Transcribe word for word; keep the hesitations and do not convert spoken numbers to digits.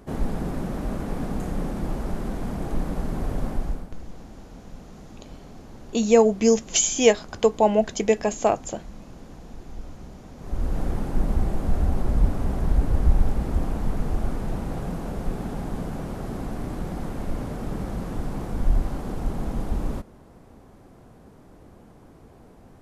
И я убил всех, кто помог тебе касаться.